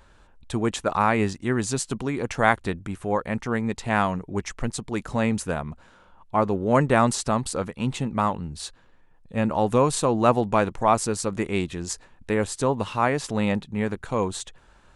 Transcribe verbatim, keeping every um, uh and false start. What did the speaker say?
to which the eye is irresistibly attracted before entering the town which principally claims them, are the worn-down stumps of ancient mountains, and although so leveled by the process of the ages, they are still the highest land near the coast,